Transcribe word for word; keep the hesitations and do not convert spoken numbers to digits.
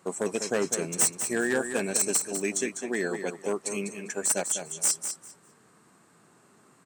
For the Trojans, Carrier finished his collegiate career with thirteen interceptions.